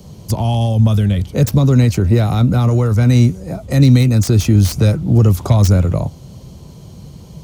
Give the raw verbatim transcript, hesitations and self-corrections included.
It's all Mother Nature. It's Mother Nature, yeah. I'm not aware of any any maintenance issues that would have caused that at all.